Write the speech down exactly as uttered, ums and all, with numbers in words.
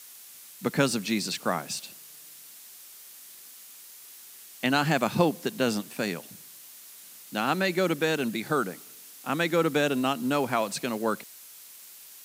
because of Jesus Christ. And I have a hope that doesn't fail. Now, I may go to bed and be hurting. I may go to bed and not know how it's going to work.